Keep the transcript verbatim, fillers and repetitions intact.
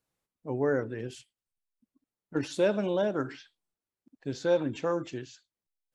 aware of this. There's seven letters to seven churches